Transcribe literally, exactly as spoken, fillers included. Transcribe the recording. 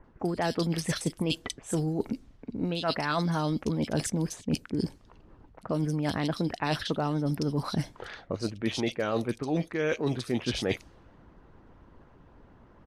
geht auch darum, dass ich es jetzt nicht so mega gern habe und nicht als Genussmittel konsumiere. Einer kommt eigentlich schon gar nicht unter der Woche. Also du bist nicht gern betrunken und du findest es schmeckt?